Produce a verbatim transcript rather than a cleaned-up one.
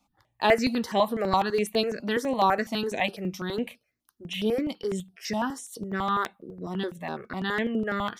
As you can tell from a lot of these things, there's a lot of things I can drink. Gin is just not one of them, and I'm not